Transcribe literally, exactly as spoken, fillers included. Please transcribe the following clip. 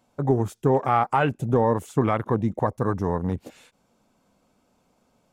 agosto a Altdorf sull'arco di quattro giorni.